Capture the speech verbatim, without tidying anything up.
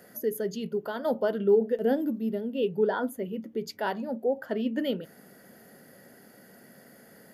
से सजी दुकानों पर लोग रंग बिरंगे गुलाल सहित पिचकारियों को खरीदने में